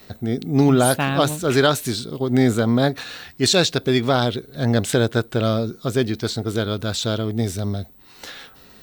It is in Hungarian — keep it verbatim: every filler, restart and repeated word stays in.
nullák, azt, azért azt is nézem meg, és este pedig vár engem szeretettel az, az együttesnek az előadására, hogy nézzem meg.